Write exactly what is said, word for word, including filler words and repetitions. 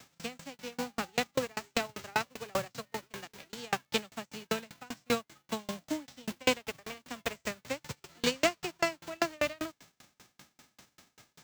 quien seguimos abiertos gracias a un trabajo en colaboración con Gendarmería, que nos facilitó el espacio, con Jun Quintera, que también están presentes. La idea es que estas escuelas de verano